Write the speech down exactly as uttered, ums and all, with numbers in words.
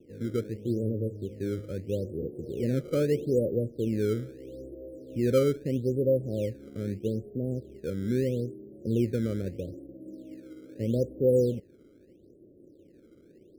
we got to see one of us receive a job work to do. When our father here at Western New, he would always come visit our house and bring snacks or meals and leave them on my desk. And that showed